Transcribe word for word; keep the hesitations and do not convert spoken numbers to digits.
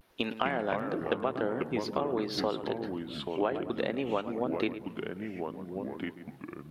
In Ireland, the butter is always salted. Why would anyone want it?